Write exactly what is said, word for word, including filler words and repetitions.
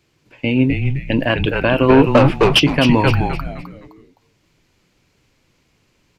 Pain and at the Battle of Chickamauga.